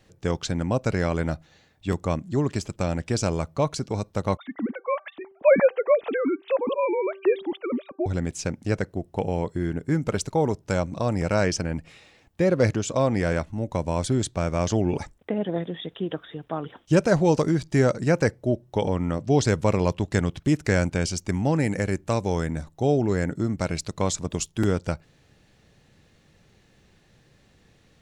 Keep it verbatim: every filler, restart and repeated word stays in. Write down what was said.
teoksen materiaalina, joka julkistetaan kesällä kaksituhattakaksikymmentäkaksi. Aiheesta kanssani on nyt samalla alueella keskustelemassa puhelimitse Jätekukko Oyn ympäristökouluttaja Anja Räisänen. Tervehdys Anja ja mukavaa syyspäivää sulle. Tervehdys ja kiitoksia paljon. Jätehuoltoyhtiö Jätekukko on vuosien varrella tukenut pitkäjänteisesti monin eri tavoin koulujen ympäristökasvatustyötä.